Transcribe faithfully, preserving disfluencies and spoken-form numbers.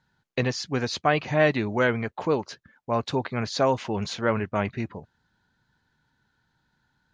in a, with a spike hairdo wearing a quilt while talking on a cell phone surrounded by people.